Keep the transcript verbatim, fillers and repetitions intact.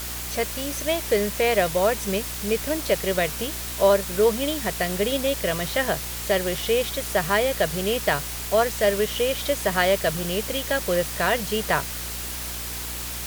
छत्तीसवें Filmfare awards में मिथुन चक्रवर्ती और रोहिणी हट्टंगडी ने क्रमशः सर्वश्रेष्ठ सहायक अभिनेता और सर्वश्रेष्ठ सहायक अभिनेत्री का पुरस्कार जीता।